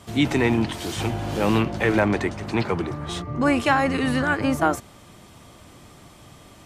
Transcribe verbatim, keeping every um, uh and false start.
Yiğit'in elini tutuyorsun ve onun evlenme teklifini kabul ediyorsun. Bu hikayede üzülen insan